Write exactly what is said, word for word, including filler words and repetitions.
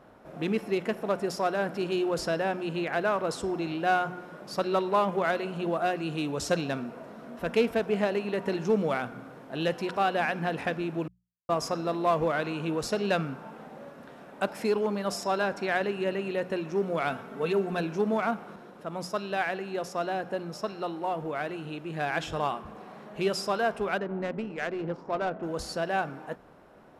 بمثل كثرة صلاته وسلامه على رسول الله صلى الله عليه وآله وسلم. فكيف بها ليلة الجمعة التي قال عنها الحبيب صلى الله عليه وسلم: أكثروا من الصلاة علي ليلة الجمعة ويوم الجمعة، فمن صلى علي صلاة صلى الله عليه بها عشرا. هي الصلاة على النبي عليه الصلاة والسلام